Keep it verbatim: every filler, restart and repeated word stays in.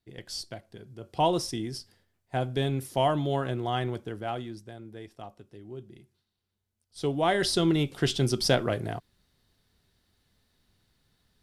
expected. The policies have been far more in line with their values than they thought that they would be. So why are so many Christians upset right now?